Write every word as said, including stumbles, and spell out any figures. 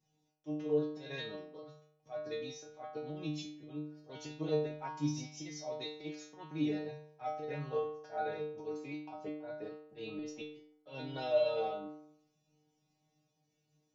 terenului, va trebui să facă municipiul procedură de achiziție sau de expropriere a terenurilor care vor fi afectate de investiții. În